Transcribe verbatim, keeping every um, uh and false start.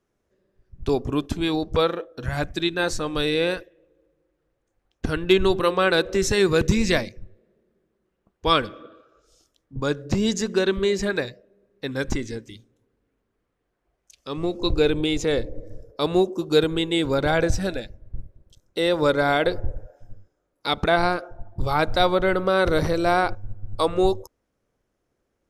તો પૃથ્વી ઉપર રાત્રિના સમયે ઠંડીનું પ્રમાણ અતિશય વધી જાય, પણ બધી જ ગરમી છે ને એ નથી જતી. અમુક ગરમી છે, અમુક ગરમીની વરાળ છે ને એ વરાળ આપણા વાતાવરણમાં રહેલા અમુક